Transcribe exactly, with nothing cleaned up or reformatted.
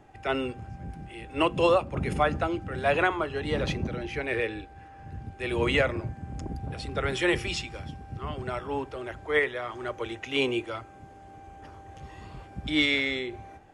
Están, eh, no todas porque faltan, pero la gran mayoría de las intervenciones del, del gobierno, las intervenciones físicas, ¿no? Una ruta, una escuela, una policlínica. Y